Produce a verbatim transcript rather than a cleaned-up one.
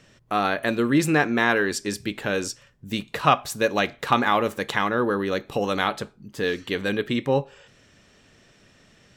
Uh, and the reason that matters is because the cups that like come out of the counter where we like pull them out to to give them to people,